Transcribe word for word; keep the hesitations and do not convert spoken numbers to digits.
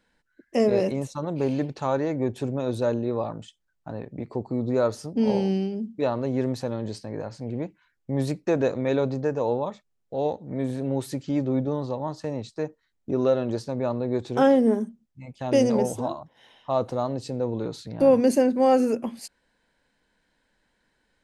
e, Evet. insanı belli bir tarihe götürme özelliği varmış. Hani bir kokuyu duyarsın, o Hmm. bir anda yirmi sene öncesine gidersin gibi. Müzikte de, melodide de o var. O müzi musikiyi duyduğun zaman seni işte yıllar öncesine bir anda götürüp Aynen. kendini Benim o mesela. ha hatıranın içinde buluyorsun Doğru. yani. Mesela Muazzez